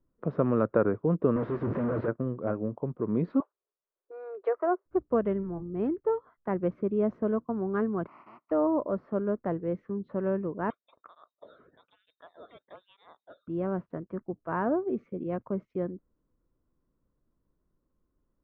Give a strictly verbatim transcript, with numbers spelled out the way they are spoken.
Pasamos la tarde juntos. No sé si tengas ya algún, algún compromiso. Mm, yo creo que por el momento tal vez sería solo como un almuerzo o solo tal vez un solo lugar. Día bastante ocupado y sería cuestión